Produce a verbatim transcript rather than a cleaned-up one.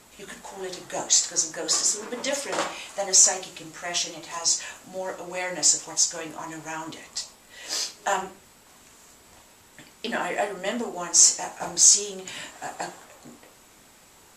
You could call it a ghost, because a ghost is a little bit different than a psychic impression. It has more awareness of what's going on around it. Um, you know, I, I remember once uh, um, seeing a, a,